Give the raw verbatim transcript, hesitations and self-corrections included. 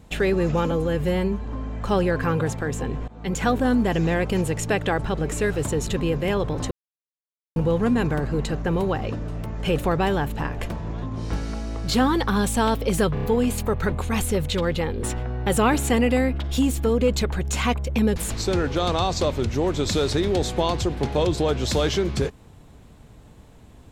country we want to live in, call your congressperson and tell them that Americans expect our public services to be available to and will remember who took them away. Paid for by LeftPAC. Jon Ossoff is a voice for progressive Georgians. As our senator, he's voted to protect immigrants. Senator Jon Ossoff of Georgia says he will sponsor proposed legislation to